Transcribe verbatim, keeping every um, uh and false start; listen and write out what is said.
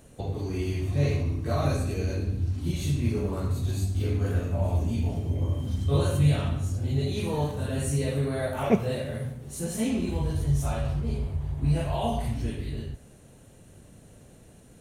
Believe, hey, God is good, he should be the one to just get rid of all the evil in the world. But let's be honest, I mean, the evil that I see everywhere out there, it's the same evil that's inside of me. We have all contributed